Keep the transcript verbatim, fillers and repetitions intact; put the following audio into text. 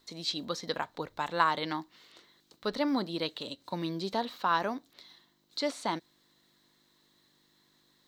di cibo si dovrà pur parlare, no? Potremmo dire che, come in Gita al faro, c'è sempre